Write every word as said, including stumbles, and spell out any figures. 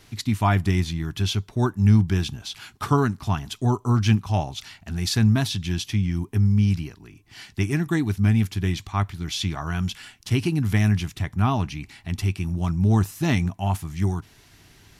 sixty-five days a year to support new business, current clients, or urgent calls, and they send messages to you immediately. They integrate with many of today's popular C R Ms, taking advantage of technology and taking one more thing off of your